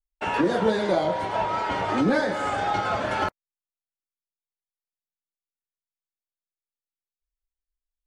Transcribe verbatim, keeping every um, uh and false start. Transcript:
We are playing that. Next.